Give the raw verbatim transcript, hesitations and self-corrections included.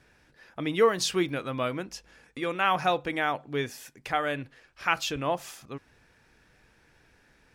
I mean, you're in Sweden at the moment. You're now helping out with Karin Khachanov.